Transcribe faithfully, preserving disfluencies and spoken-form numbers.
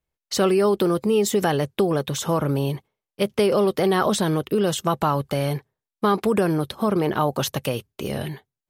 Se oli joutunut niin syvälle tuuletushormiin, ettei ollut enää osannut ylös vapauteen, vaan pudonnut hormin aukosta keittiöön.